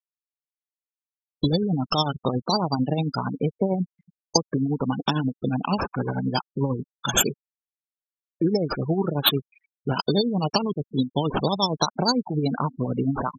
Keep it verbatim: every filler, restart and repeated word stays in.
Leijona kaartoi palavan renkaan eteen, otti muutaman äänettömän askeleen ja loikkasi. Yleisö hurrasi ja leijona talutettiin pois lavalta raikuvien aplodien